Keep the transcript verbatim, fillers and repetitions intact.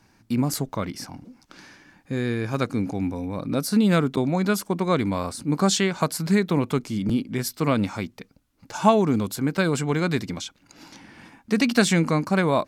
今そかりさん、えー、はだくんこんばんは。夏になると思い出すことがあります。昔初デートの時にレストランに入ってタオルの冷たいおしぼりが出てきました。出てきた瞬間、彼は